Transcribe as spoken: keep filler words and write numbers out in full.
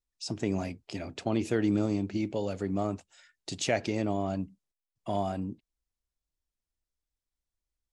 something like, you know, twenty, thirty million people every month to check in on, on